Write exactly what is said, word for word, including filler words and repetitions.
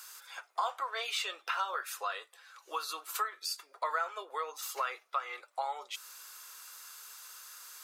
Operation Power Flight was the first around-the-world flight by an all